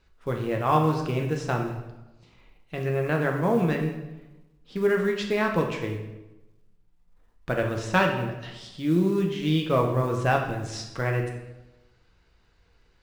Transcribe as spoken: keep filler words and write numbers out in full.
for he had almost gained the summit, and in another moment he would have reached the apple tree. But of a sudden, a huge eagle rose up and spread its